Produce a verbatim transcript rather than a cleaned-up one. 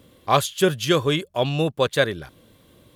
ଆଶ୍ଚର୍ଯ୍ୟ ହୋଇ ଅମ୍ମୁ ପଚାରିଲା